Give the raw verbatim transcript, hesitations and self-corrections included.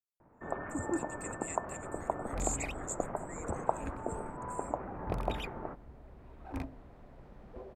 Republican and Democratic registrars agree